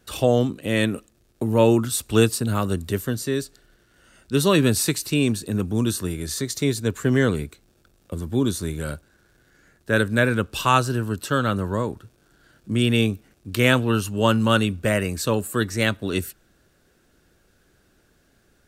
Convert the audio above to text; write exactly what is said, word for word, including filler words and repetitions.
home and road splits and how the difference is. There's only been six teams in the Bundesliga, six teams in the Premier League of the Bundesliga that have netted a positive return on the road, meaning gamblers won money betting. So, for example, if